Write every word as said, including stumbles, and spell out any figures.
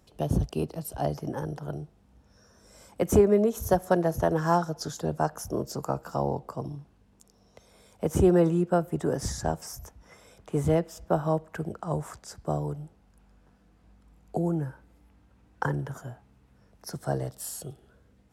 besser geht als all den anderen. Erzähl mir nichts davon, dass deine Haare zu schnell wachsen und sogar graue kommen. Erzähl mir lieber, wie du es schaffst, die Selbstbehauptung aufzubauen, ohne andere zu verletzen.